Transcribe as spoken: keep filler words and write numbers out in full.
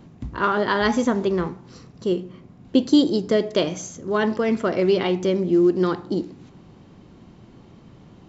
I'll, I'll ask you something now. Okay, picky eater test, one point for every item you would not eat.